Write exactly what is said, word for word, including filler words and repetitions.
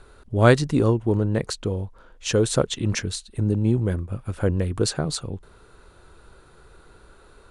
Why did the old woman next door show such interest in the new member of her neighbor's household?